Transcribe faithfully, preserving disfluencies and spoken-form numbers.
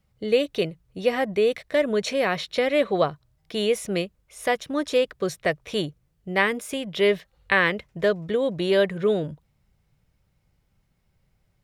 लेकिन, यह देखकर मुझे आश्चर्य हुआ, कि इसमें, सचमुच एक पुस्तक थी, Nancy ड्रिव and the blue beard room